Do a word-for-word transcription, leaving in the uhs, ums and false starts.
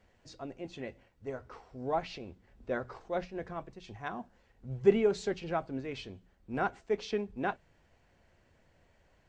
on the internet, they're crushing. They're crushing the competition. How? Video search engine optimization. Not fiction, not